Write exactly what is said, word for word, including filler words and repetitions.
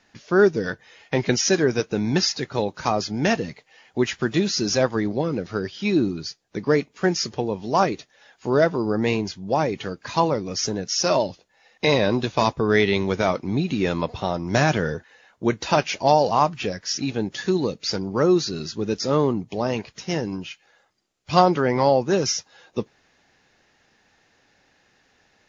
further and consider that the mystical cosmetic which produces every one of her hues, the great principle of light, forever remains white or colorless in itself, and, if operating without medium upon matter, would touch all objects, even tulips and roses, with its own blank tinge. Pondering all this, the